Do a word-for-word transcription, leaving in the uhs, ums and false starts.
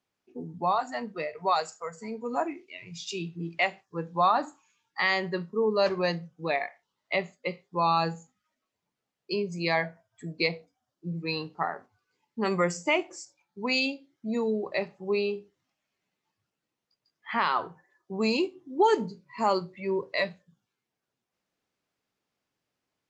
who was and were. Was for singular, she, he, if with was, and the plural with were. If it was easier to get green card. Number six, we, you, if we, how. We would help you if